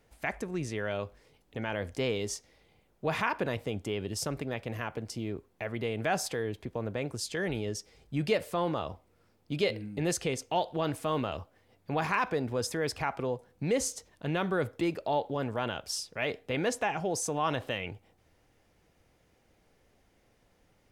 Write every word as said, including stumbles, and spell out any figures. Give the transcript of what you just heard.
effectively zero in a matter of days. What happened, I think, David, is something that can happen to you, everyday investors, people on the bankless journey, is you get FOMO. You get, mm. in this case, alt one FOMO. And what happened was Three Arrows Capital missed a number of big alt one run-ups, right? They missed that whole Solana thing.